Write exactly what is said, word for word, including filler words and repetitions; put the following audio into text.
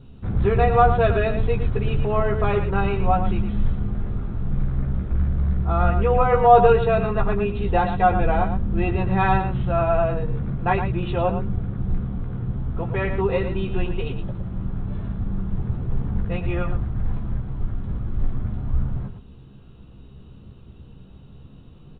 zero nine one seven, six three four, five nine one six. Uh, newer model siya ng Nakamichi dash camera with enhanced uh, night vision compared to N D twenty-eight. Thank you.